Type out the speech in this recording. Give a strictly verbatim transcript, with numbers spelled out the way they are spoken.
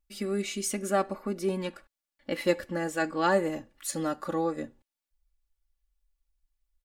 принюхивающийся к запаху денег, эффектное заглавие «Цена крови».